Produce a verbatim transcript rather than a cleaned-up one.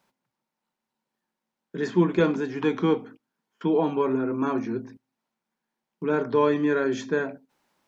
Respublikamizda juda ko'p suv omborlari mavjud. Ular doimiy ravishda